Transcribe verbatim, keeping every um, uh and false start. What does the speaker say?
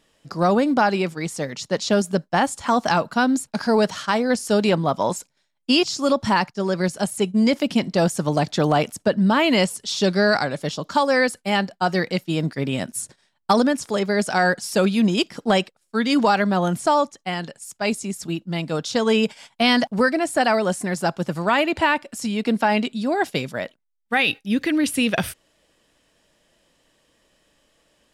growing body of research that shows the best health outcomes occur with higher sodium levels. Each little pack delivers a significant dose of electrolytes, but minus sugar, artificial colors, and other iffy ingredients. Element's flavors are so unique, like fruity watermelon salt and spicy sweet mango chili. And we're going to set our listeners up with a variety pack so you can find your favorite. Right. You can receive a